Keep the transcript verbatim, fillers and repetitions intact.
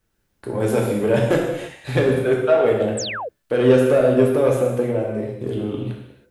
como esa fibra. Está buena, pero ya está, ya está bastante grande el,